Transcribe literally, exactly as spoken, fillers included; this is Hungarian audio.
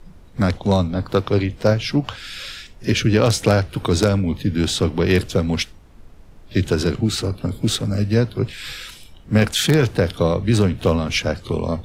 van megtakarításuk, és ugye azt láttuk az elmúlt időszakban, értve most kétezer-húszat meg huszonegyet, hogy mert féltek a bizonytalanságtól, a